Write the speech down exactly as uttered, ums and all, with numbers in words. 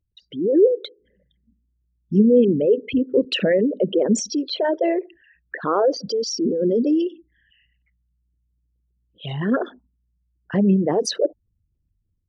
Dispute? You mean make people turn against each other? Cause disunity? Yeah, I mean, that's what